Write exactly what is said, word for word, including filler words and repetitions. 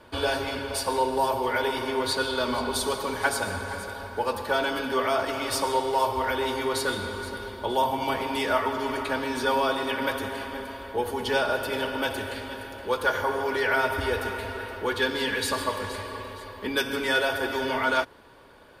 الله صلى الله عليه وسلم أسوة حسنة، وقد كان من دعائه صلى الله عليه وسلم: اللهم إني أعوذ بك من زوال نعمتك وفجاءة نقمتك وتحول عافيتك وجميع سخطك. إن الدنيا لا تدوم على